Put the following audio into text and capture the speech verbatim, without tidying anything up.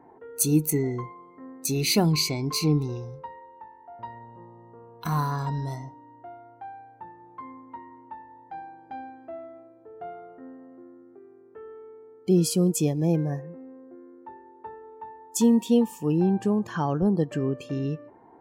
及子及圣神之名，阿们。弟兄姐妹们，今天福音中讨论的主题